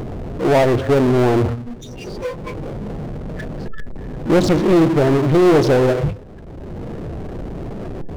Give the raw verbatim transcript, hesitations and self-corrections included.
water's good and warm. This is Ethan. He is a